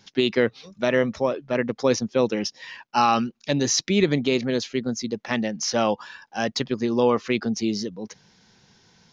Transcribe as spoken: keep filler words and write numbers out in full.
speaker, better employ, better deploy some filters. Um, and the speed of engagement is frequency dependent. So uh, typically lower frequencies it will